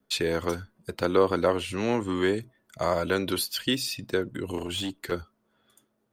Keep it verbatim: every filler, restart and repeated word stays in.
Thiers est alors largement vouée à l'industrie sidérurgique.